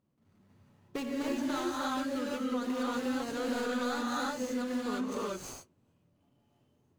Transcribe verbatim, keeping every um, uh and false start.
Pigments are found in